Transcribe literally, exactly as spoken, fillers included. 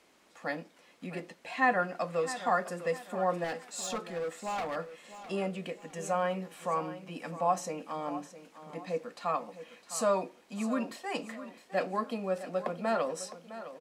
print, you get the pattern of those hearts as they form that circular flower, and you get the design from the embossing on the paper towel. So you wouldn't think that working with liquid metals